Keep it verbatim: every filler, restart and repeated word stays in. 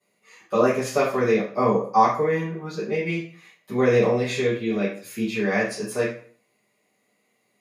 But, like, it's stuff where they oh, Aquaman, was it maybe? Where they only showed you, like, the featurettes, it's like